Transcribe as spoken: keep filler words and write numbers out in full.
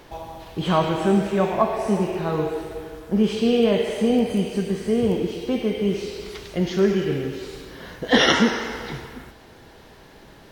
Ich habe fünf Joch Ochsen gekauft und ich gehe jetzt hin, sie zu besehen. Ich bitte dich, entschuldige mich.